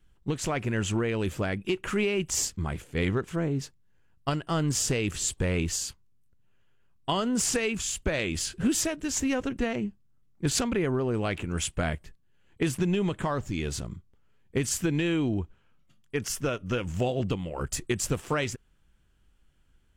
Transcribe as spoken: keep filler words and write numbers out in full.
looks like an Israeli flag. It creates, my favorite phrase, an unsafe space. Unsafe space. Who said this the other day? Is somebody I really like and respect. Is the new McCarthyism. It's the new, it's the, the Voldemort. It's the phrase.